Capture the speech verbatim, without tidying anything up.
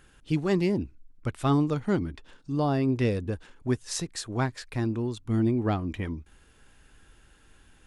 He went in, but found the hermit lying dead, with six wax candles burning round him.